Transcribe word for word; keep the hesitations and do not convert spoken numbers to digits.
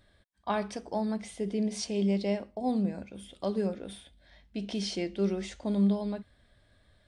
Artık olmak istediğimiz şeyleri olmuyoruz, alıyoruz. Bir kişi, duruş, konumda olmak